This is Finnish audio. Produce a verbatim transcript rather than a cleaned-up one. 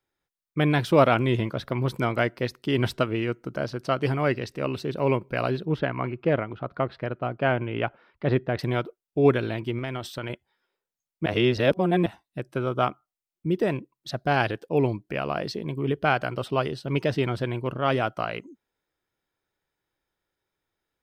Mennäänkö suoraan niihin, koska musta ne on kaikkein kiinnostavia juttu tässä, että sä oot ihan oikeasti ollut siis olympialaisissa useammankin kerran, kun sä oot kaksi kertaa käynyt ja käsittääkseni oot uudelleenkin menossa, niin mehi Sepponen, että tota, miten sä pääset olympialaisiin niin kuin ylipäätään tuossa lajissa? Mikä siinä on se niin kuin raja tai...